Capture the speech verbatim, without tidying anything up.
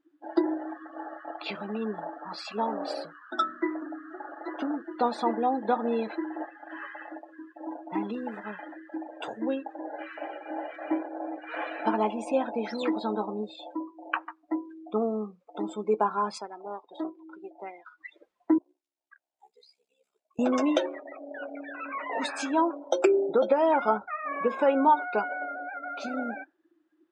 qui rumine en silence, tout en semblant dormir. Un livre troué par la lisière des jours endormis, dont on se débarrasse à la mort de son propriétaire. Un de ces livres inouïs, croustillants d'odeurs, de feuilles mortes, qui